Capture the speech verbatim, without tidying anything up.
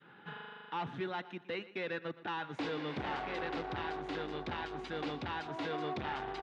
A fila que tem querendo tá no seu lugar, querendo tá no seu lugar, no seu lugar, no seu lugar.